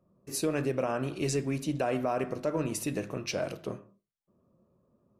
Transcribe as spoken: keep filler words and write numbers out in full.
Selezione dei brani eseguiti dai vari protagonisti del concerto.